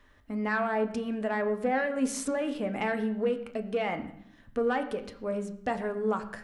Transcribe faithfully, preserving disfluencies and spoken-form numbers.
And now I deem that I will verily slay him ere he wake again. Belike it were his better luck.